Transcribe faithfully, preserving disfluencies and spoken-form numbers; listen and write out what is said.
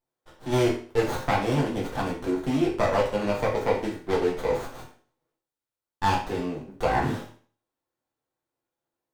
he is funny and he's kind of goofy, but like in this episode he's really just acting dumb.